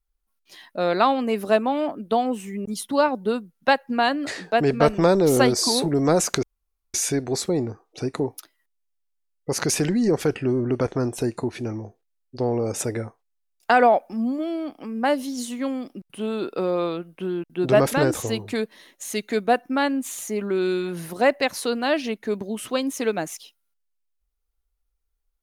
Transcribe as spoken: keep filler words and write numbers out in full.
Heu, là, on est vraiment dans une histoire de Batman, Mais Batman Batman, euh, sous psycho. le masque, c'est Bruce Wayne, Psycho. Parce que c'est lui, en fait, le, le Batman Psycho, finalement, dans la saga. Alors, mon ma vision de, heu, de de De ma Batman, fenêtre. c'est hein. que c'est que Batman, c'est le vrai personnage et que Bruce Wayne, c'est le masque.